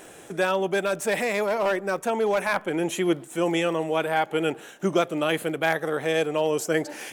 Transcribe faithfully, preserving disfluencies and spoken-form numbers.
down a little bit, and I'd say, hey, all right, now tell me what happened. And she would fill me in on what happened and who got the knife in the back of their head and all those things.